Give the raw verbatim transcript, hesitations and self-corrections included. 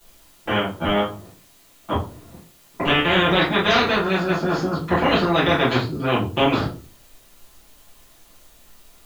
Yeah, uh, oh. Yeah, like, that, that, this, this, this, this performances like that, that just, you know, bums